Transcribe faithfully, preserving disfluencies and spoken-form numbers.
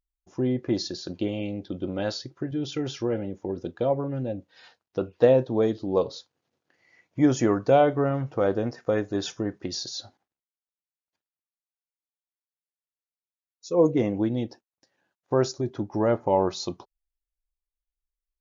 three pieces, again to domestic producers, revenue for the government, and the deadweight loss. Use your diagram to identify these three pieces. So again, we need firstly to graph our supply.